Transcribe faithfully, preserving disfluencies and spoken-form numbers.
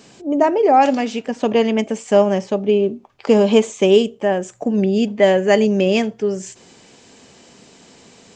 Me dá melhor umas dicas sobre alimentação, né, sobre receitas, comidas, alimentos.